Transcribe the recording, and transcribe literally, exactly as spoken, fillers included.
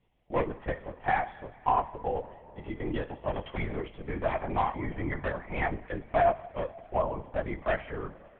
one particular task as possible. If you can get the subtle tweezers to do that and not using your bare hand as best, but slow and steady pressure